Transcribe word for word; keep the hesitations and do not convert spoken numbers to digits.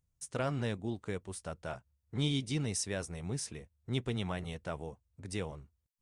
Странная гулкая пустота, ни единой связной мысли, ни понимания того, где он.